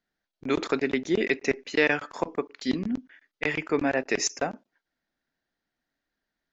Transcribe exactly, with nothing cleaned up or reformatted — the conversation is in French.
D'autres délégués étaient Pierre Kropotkin, Enrico Malatesta.